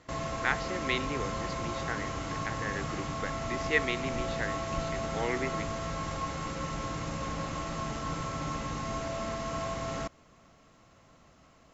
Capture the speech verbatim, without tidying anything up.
Last year mainly was just Misha and another group, but this year mainly Misha and Kishan always win.